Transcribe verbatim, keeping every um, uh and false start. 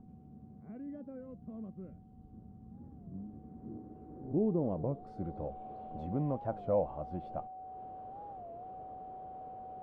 ありがとうよ、トーマス。ゴードンはバックすると自分の客車を外した。